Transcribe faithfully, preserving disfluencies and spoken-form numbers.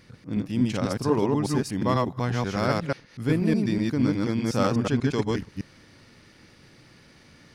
În timp ce astrologul se plimba cu pașerari, venind din când în când să arunce câte o băie.